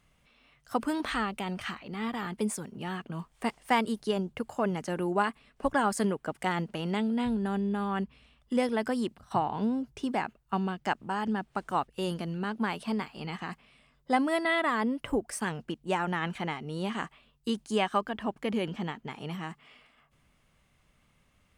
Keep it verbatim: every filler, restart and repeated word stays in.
เขาพึ่งพาการขายหน้าร้านเป็นส่วนยากเนาะแฟนอีเกียทุกคนน่ะจะรู้ว่าพวกเราสนุกกับการไปนั่งนั่งนอนนอนเลือกแล้วก็หยิบของที่แบบเอามากลับบ้านมาประกอบเองกันมากมายแค่ไหนนะคะและเมื่อหน้าร้านถูกสั่งปิดยาวนานขนาดนี้ค่ะอีเกียเขากระทบกระเทือนขนาดไหนนะคะ